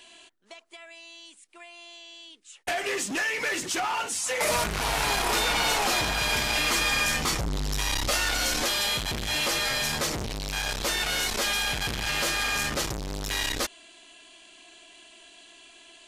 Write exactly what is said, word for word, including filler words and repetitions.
Victory Screech! And his name is John Cena!